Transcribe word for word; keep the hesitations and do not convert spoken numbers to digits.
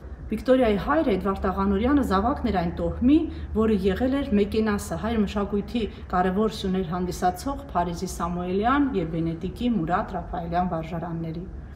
Վիկտորիայի հայրը Էդվարդ Աղանորյանը զավակն էր այն տոհմի, որը եղել էր Մեկենասը, հայր մշակույթի կարևոր սյուներ հանդիսացող Փարիզի Սամուելյան և Վենետիկի Մուրադ Ռաֆայելյան վարժարանների։